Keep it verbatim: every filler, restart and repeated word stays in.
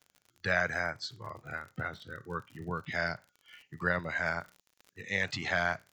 dad hats, mom hat, pastor hat, work, your work hat, your grandma hat, your auntie hat,